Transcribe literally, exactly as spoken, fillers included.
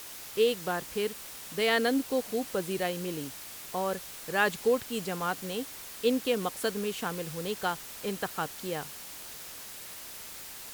ایک بار پھر دیانند کو خوب پذیرائی ملی اور راجکوٹ کی جماعت نے ان کے مقصد میں شامل ہونے کا انتخاب کیا۔